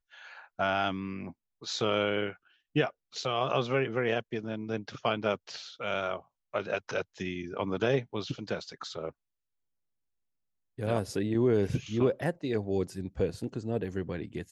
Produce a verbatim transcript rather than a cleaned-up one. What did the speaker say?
Um, so yeah, so I was very very happy, and then then to find out uh, at at the on the day was fantastic. So yeah, yeah. so you were you were at the awards in person, because not everybody gets